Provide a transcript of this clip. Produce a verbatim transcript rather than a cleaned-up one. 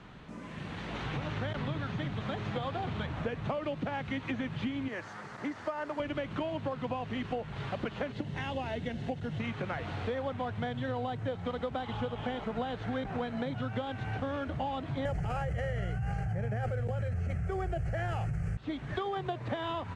Well, Pam Luger seems to think so, doesn't he? That total package is a genius. He's found a way to make Goldberg, of all people, a potential ally against Booker T tonight. Tell you what, Mark, man, you're going to like this. Going to go back and show the fans from last week when Major Guns turned on M I A. And it happened in London. She threw in the towel. She threw in the towel.